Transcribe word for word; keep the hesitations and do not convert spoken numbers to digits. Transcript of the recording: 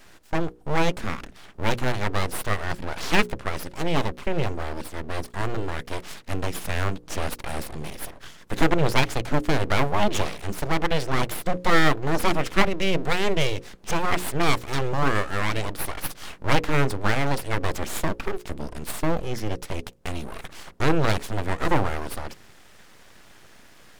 From Raycon. Raycon earbuds start off about half the price of any other premium wireless earbuds on the market, and they sound just as amazing. The company was actually co-founded by Y J, and celebrities like Snoop Dogg, Mel Savage, Cardi B, Brandy, J R. Smith, and more are already obsessed. Raycon's wireless earbuds are so comfortable and so easy to take anywhere. Unlike some of our other wireless options,